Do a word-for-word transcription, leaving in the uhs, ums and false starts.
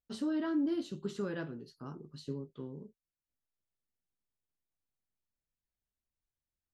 場所を選んで職種を選ぶんですか？なんか仕事を。